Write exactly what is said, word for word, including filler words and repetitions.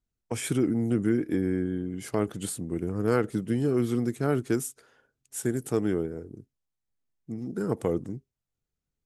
aşırı ünlü bir e, şarkıcısın böyle. Hani herkes, dünya üzerindeki herkes seni tanıyor yani. Ne yapardın?